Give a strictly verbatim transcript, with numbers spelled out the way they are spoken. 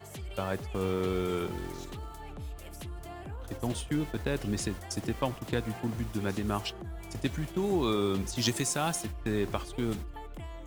paraître euh, prétentieux peut-être, mais c'est, c'était pas en tout cas du tout le but de ma démarche. C'était plutôt, euh, si j'ai fait ça, c'était parce que